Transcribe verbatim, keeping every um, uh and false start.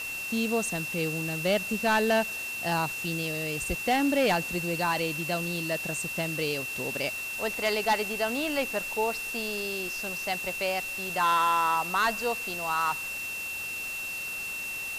sempre un vertical a fine settembre e altre due gare di downhill tra settembre e ottobre. Oltre alle gare di downhill i percorsi sono sempre aperti da maggio fino a